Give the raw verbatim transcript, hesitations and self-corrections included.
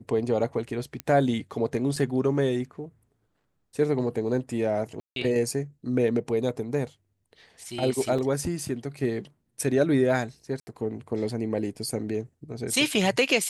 pueden llevar a cualquier hospital y como tengo un seguro médico, ¿cierto? Como tengo una entidad, un Sí, E S, me, me pueden atender. sí, Algo, sí. algo así siento que sería lo ideal, ¿cierto? Con, con los animalitos también. No sé, Sí, tú. fíjate que